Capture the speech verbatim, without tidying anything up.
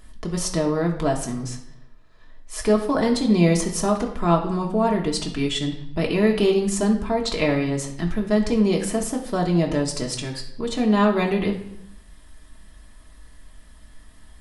the bestower of blessings. Skillful engineers had solved the problem of water distribution by irrigating sun-parched areas and preventing the excessive flooding of those districts, which are now rendered